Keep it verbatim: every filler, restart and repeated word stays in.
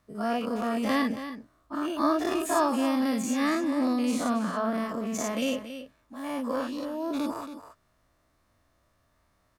गएको बलिदान अनि अझै सकेन ज्यान गुमाउने सम्भावनाको विचारले मलाई गहिरो दुःख